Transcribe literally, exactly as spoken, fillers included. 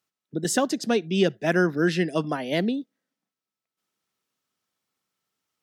but the Celtics might be a better version of Miami.